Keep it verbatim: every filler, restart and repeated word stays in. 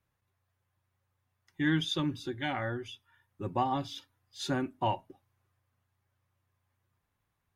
Here's some cigars the boss sent up.